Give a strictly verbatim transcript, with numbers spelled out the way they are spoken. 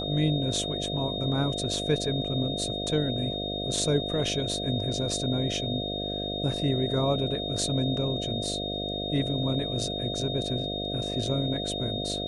meanness which marked them out as fit implements of tyranny was so precious in his estimation that he regarded it with some indulgence, even when it was exhibited at his own expense.